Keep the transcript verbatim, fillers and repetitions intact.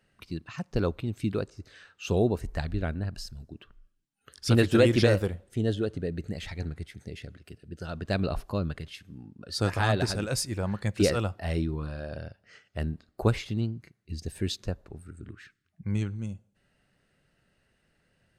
كتير، حتى لو كان في دلوقتي صعوبه في التعبير عنها بس موجوده. في ناس دلوقتي بقى في ناس دلوقتي بقى بتناقش حاجات ما كانتش بتناقشها قبل كده، بتعمل افكار ما كانتش استحاله، تسال اسئله ما كانت تسالها. ايوه and questioning is the first step of revolution. مية بالمية